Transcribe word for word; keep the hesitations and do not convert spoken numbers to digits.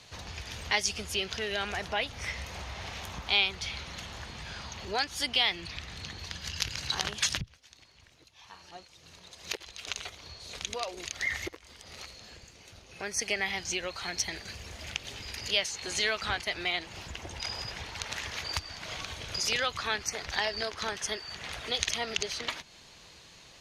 As you can see, I'm clearly on my bike, and once again, I have, whoa, once again I have zero content. Yes, the zero content man. Zero content, I have no content, nighttime edition.